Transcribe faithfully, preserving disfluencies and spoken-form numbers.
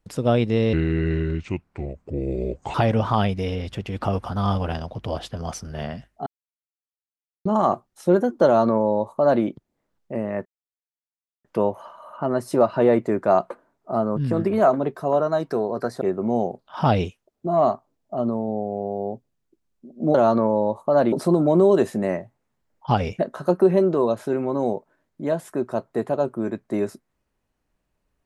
つがいえでー、ちょっと、こう、買えるか、範囲でちょいちょい買うかなぐらいのことはしてますね。あ、まあ、それだったら、あの、かなり、えーっと、話は早いというか、あの、基本的にうん。はあんまり変わらないと私はけれども、はい。まあ、あのもう、あの、かなり、そのものをですね、はい。価格変動がするものを安く買って高く売るっていう、